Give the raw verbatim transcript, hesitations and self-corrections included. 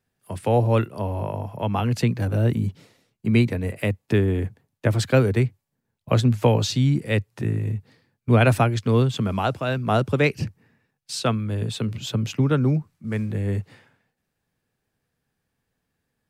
og forhold og, og mange ting, der har været i, i medierne, at øh, derfor skrev jeg det. Også for at sige, at øh, nu er der faktisk noget, som er meget, meget privat, som, øh, som, som slutter nu, men øh,